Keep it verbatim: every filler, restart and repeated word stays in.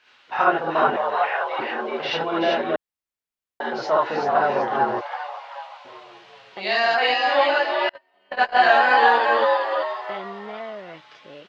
سبحانك اللهم وبحمدك أشهد أن لا إله إلا أنت أستغفرك وأتوب إليك. يا أيها الذين آمنوا